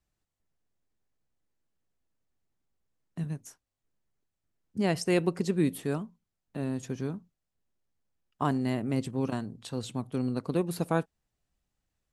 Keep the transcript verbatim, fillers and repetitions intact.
Evet. Ya işte ya bakıcı büyütüyor e, çocuğu. Anne mecburen çalışmak durumunda kalıyor. Bu sefer